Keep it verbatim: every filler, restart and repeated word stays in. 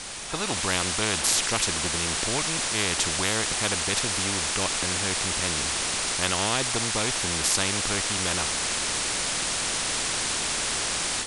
The little brown bird strutted with an important air to where it had a better view of Dot and her companion, and eyed them both in the same perky manner.